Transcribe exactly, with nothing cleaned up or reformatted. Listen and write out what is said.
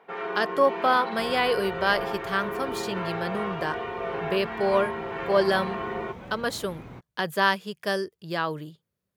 ꯑꯇꯣꯞꯄ ꯃꯌꯥꯏ ꯑꯣꯏꯕ ꯍꯤꯊꯥꯡꯐꯝꯁꯤꯡꯒꯤ ꯃꯅꯨꯡꯗ ꯕꯦꯄꯣꯔ, ꯀꯣꯜꯂꯝ ꯑꯃꯁꯨꯡ ꯑꯖꯍꯤꯀꯜ ꯌꯥꯎꯔꯤ꯫